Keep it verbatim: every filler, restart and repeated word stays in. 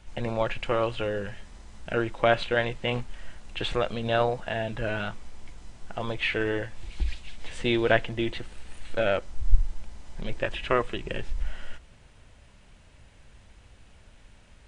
any more tutorials or a request or anything, just let me know, and uh, I'll make sure to see what I can do to uh, make that tutorial for you guys.